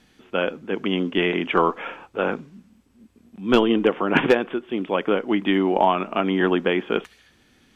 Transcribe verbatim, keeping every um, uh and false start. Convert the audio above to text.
that, that we engage, or the million different events it seems like that we do on, on a yearly basis.